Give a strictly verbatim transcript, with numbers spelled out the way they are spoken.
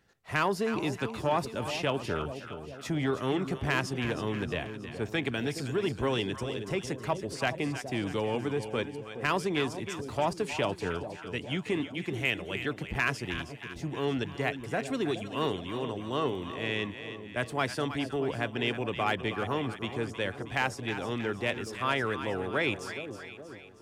Housing is the cost of shelter to your own capacity to own the debt. So think about it. This is really brilliant. It's, it takes a couple seconds to go over this, but housing is it's the cost of shelter that you can you can handle, like your capacity to own the debt, because that's really what you own. You own a loan, and that's why some people have been able to buy bigger homes, because their capacity to own their debt is higher at lower rates.